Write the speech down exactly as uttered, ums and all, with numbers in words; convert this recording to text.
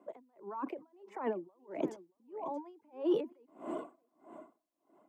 and let Rocket Money try to lower it. You only pay if they